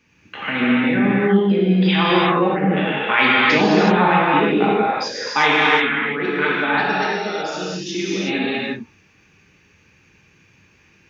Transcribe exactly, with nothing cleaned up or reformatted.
Primarily in California. I don't know how I feel about this. I, I'm great. I'm glad that they put a season two, and